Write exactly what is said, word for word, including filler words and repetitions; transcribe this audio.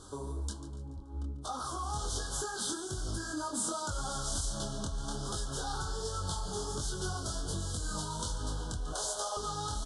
А хочеться жити нам зараз, плекаємо мужньо надію.